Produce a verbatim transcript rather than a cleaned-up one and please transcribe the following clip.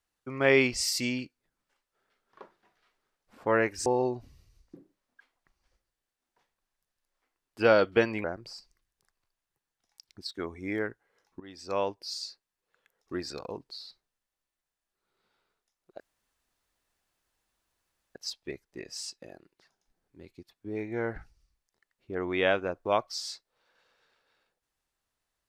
you may see, for example, the bending grams. Let's go here, results, results. Let's pick this and make it bigger. Here we have that box.